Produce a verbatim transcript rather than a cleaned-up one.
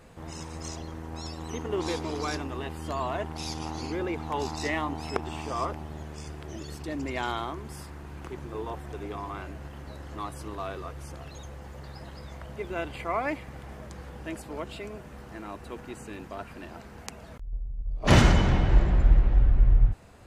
Keep a little bit more weight on the left side. Really hold down through the shot and extend the arms, keeping the loft of the iron nice and low like so. Give that a try. Thanks for watching, and I'll talk to you soon. Bye for now.